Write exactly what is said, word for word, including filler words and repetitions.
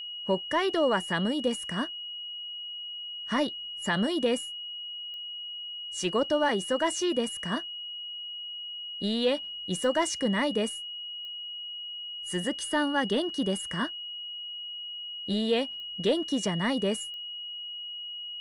北海道は寒いですか？はい、寒いです。仕事は忙しいですか？いいえ、忙しくないです。鈴木さんは元気ですか？いいえ、元気じゃないです。